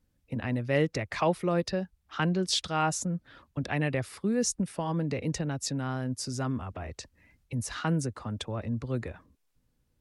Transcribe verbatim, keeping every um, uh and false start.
in eine Welt der Kaufleute, Handelsstraßen und einer der frühesten Formen der internationalen Zusammenarbeit, ins Hansekontor in Brügge.